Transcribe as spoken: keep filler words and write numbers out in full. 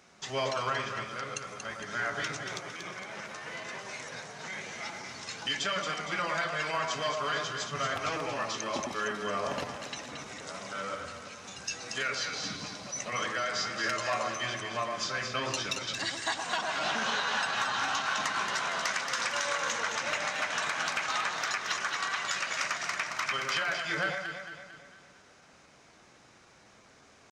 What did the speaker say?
Well, arrangement to make him happy. You chose him. We don't have any Lawrence Welk arrangements, but I know Lawrence Welk very well. And, uh, yes, one of the guys said we had a lot of music with a lot of the same notes in it. But Jack, you have to